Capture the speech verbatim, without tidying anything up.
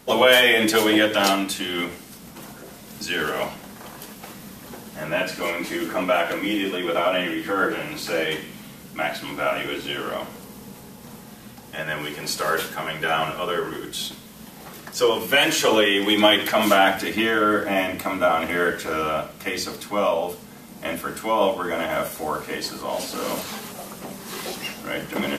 away until we get down to zero. And that's going to come back immediately without any recursion and say maximum value is zero. And then we can start coming down other routes. So eventually we might come back to here and come down here to the case of twelve. And for twelve we're going to have four cases also. Right?